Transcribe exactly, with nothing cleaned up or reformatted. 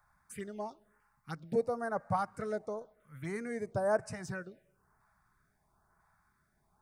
Cinema అద్భుతమైన పాత్రలతో వేణు ఇది తయారు చేశాడు.